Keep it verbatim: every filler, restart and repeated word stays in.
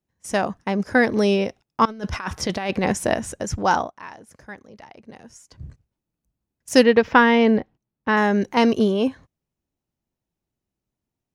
So I'm currently on the path to diagnosis as well as currently diagnosed. So to define um, M E,